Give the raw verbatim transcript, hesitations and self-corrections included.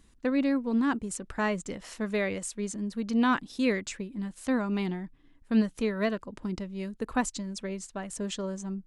The reader will not be surprised if, for various reasons, we do not here treat in a thorough manner, from the theoretical point of view, the questions raised by socialism.